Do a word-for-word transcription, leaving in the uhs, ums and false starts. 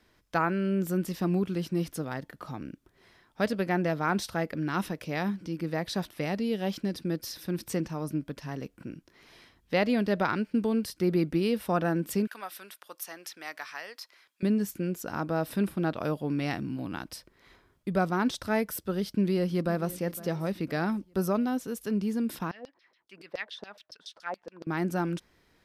dann sind sie vermutlich nicht so weit gekommen. Heute begann der Warnstreik im Nahverkehr. Die Gewerkschaft Verdi rechnet mit fünfzehntausend Beteiligten. Verdi und der Beamtenbund D B B fordern zehn Komma fünf Prozent mehr Gehalt, mindestens aber fünfhundert Euro mehr im Monat. Über Warnstreiks berichten wir hier bei Was Jetzt ja häufiger. Besonders ist in diesem Fall, die Gewerkschaft streikt im gemeinsamen